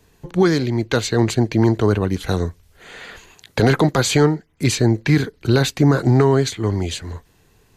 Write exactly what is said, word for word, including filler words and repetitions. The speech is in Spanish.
No puede limitarse a un sentimiento verbalizado. Tener compasión y sentir lástima no es lo mismo.